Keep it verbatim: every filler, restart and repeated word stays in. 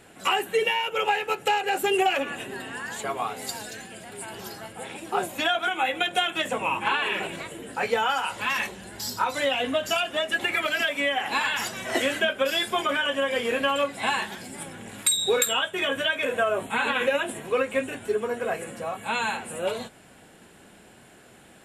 हस्तिनापुर मयमत्तार देशंगल शाबाश हस्तिनापुर मयमत्तार देशमा ஐயா அப்படி ஐம்பத்தாறு தேசத்துக்கு மன்னனாகிய இந்த பிரதீப மகாராஜனாக இருந்தாலும் ஒரு நாட்டுக்கு அரசராக இருந்தாலும் உங்களுக்கு என்று திருமணங்கள் ஆகிருச்சா